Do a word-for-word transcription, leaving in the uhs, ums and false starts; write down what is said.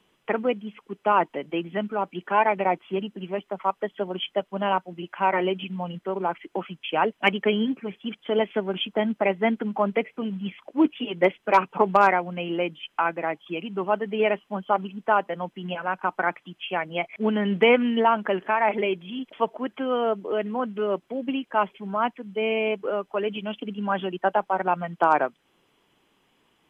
trebuie discutate. De exemplu, aplicarea grațierii privește fapte săvârșite până la publicarea legii în monitorul oficial, adică inclusiv cele săvârșite în prezent în contextul discuției despre aprobarea unei legi a grațierii, dovadă de irresponsabilitate, în opinia mea, ca practician. E un îndemn la încălcarea legii făcut în mod public, asumat de colegii noștri din majoritatea parlamentară.